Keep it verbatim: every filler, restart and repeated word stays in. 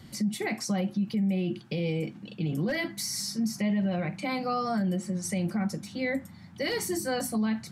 some tricks, like you can make it an ellipse instead of a rectangle, and this is the same concept here. This is a select